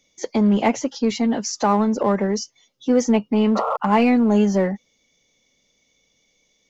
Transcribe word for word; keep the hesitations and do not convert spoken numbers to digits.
In the execution of Stalin's orders, he was nicknamed Iron Laser.